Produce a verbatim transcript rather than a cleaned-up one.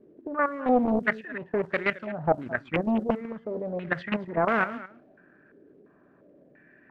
Una meditación, esto buscaría unas aplicaciones de sobre meditaciones grabadas.